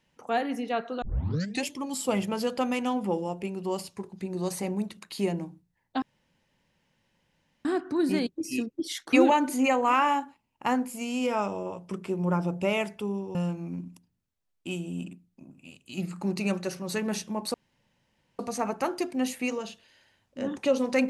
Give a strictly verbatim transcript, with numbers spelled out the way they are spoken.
porreiras e já tudo. Muitas promoções, mas eu também não vou ao Pingo Doce porque o Pingo Doce é muito pequeno. Ah, pois é E, isso, e diz que eu antes ia lá, antes ia ao- porque morava perto, hum, e, e, e como tinha muitas promoções, mas uma pessoa passava tanto tempo nas filas, eh, porque eles não têm